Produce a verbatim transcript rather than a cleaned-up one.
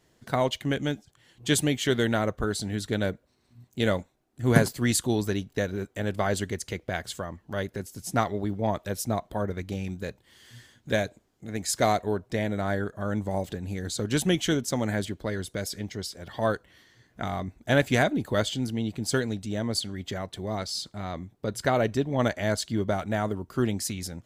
college commitment, just make sure they're not a person who's going to, you know, who has three schools that he that an advisor gets kickbacks from, right? That's that's not what we want. That's not part of the game that that I think Scott or Dan and I are, are involved in here. So just make sure that someone has your player's best interests at heart. Um, and if you have any questions, I mean, you can certainly D M us and reach out to us. Um, but Scott, I did want to ask you about now the recruiting season.